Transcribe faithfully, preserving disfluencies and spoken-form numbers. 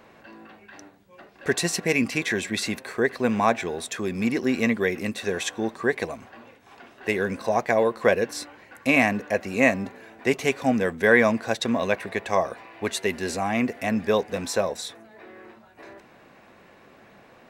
Participating teachers receive curriculum modules to immediately integrate into their school curriculum. They earn clock hour credits, and at the end, they take home their very own custom electric guitar, which they designed and built themselves.